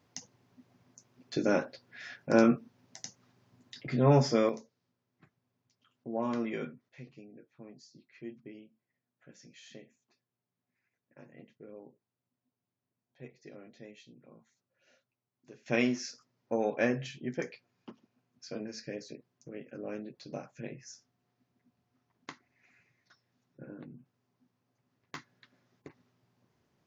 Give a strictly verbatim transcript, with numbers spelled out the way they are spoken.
to that. Um, you can also, while you're picking the points, you could be pressing shift and it will pick the orientation of the face or edge you pick. So in this case we aligned it to that face. Um,